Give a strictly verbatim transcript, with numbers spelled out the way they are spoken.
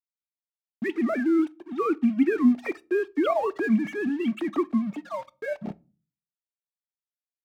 Mittlerweile sollten wiederum Texte für ausländische linke Gruppen getauft werden.